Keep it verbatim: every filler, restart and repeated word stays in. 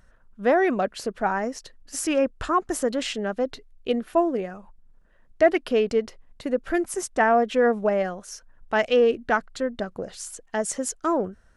very much surprised to see a pompous edition of it in folio, dedicated to the Princess Dowager of Wales by a Doctor Douglas as his own.